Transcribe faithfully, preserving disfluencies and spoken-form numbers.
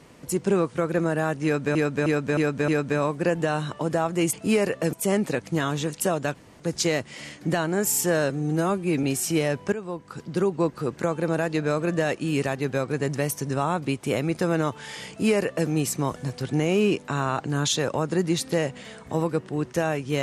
Prvog programa radio Beograda odavde iz jer centra Knjaževca, odakle će danas mnogi emisije prvog, drugog programa Radio Beograda i Radio Beograda dvesta dva biti emitovano, jer mi smo na turneji, a naše odredište ovoga puta je